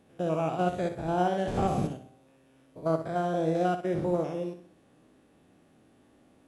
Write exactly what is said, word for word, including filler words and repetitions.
قراءته كان حفظا وكان يقف عند